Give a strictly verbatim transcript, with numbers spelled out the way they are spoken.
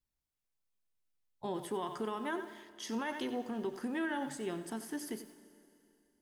어, 좋아. 그러면 주말 끼고, 그럼 너 금요일에 혹시 연차 쓸 수 있어?